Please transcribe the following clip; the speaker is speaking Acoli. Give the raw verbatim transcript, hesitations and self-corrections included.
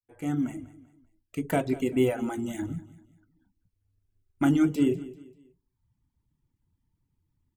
keme ki kati ki diro ma nyen ma nyuti